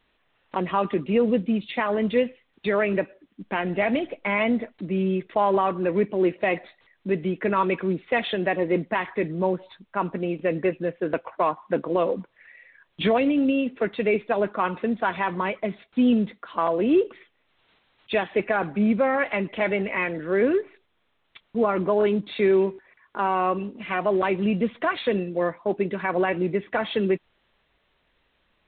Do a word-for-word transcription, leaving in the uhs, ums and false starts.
on how to deal with these challenges during the pandemic and the fallout and the ripple effect with the economic recession that has impacted most companies and businesses across the globe. Joining me for today's teleconference, I have my esteemed colleagues, Jessica Beaver and Kevin Andrews, who are going to um, have a lively discussion. We're hoping to have a lively discussion with